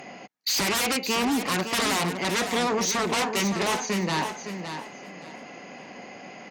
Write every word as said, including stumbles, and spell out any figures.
Sariarekin artelan erretrobusor bat entratzen da.